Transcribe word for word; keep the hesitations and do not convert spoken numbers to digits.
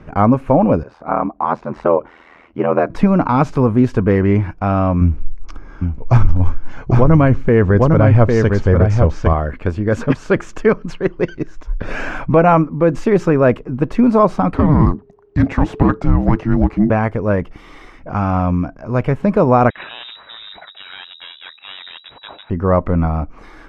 on the phone with us. Um, Austin, so, you know, that tune, Hasta La Vista, Baby, um, one of my favorites, one but, of my I have favorites six favorites but I have so far because you guys have six tunes released. But um, but seriously, like the tunes all sound kind of introspective, like you're looking back at like, um, like I think a lot of you grew up in uh,